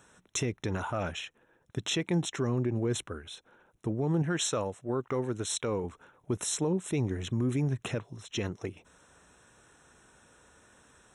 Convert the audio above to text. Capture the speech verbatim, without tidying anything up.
ticked in a hush. The chickens droned in whispers. The woman herself worked over the stove, with slow fingers moving the kettles gently.